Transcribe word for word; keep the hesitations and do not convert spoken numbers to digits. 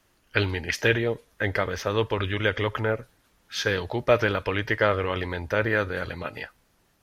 El ministerio, encabezado por Julia Klöckner, se ocupa de la política agroalimentaria de Alemania.